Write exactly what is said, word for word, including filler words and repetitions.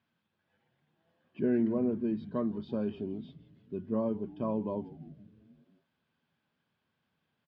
During one of these conversations, the driver told of